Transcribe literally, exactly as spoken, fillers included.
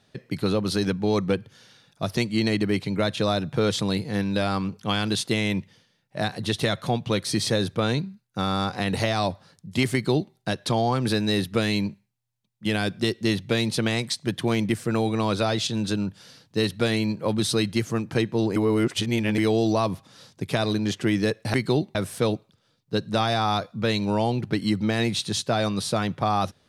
because obviously the board, but I think you need to be congratulated personally. And um, I understand uh, just how complex this has been uh, and how difficult at times. And there's been, you know, th- there's been some angst between different organisations, and there's been obviously different people where we're in, and we all love the cattle industry that have felt that they are being wronged, but you've managed to stay on the same path.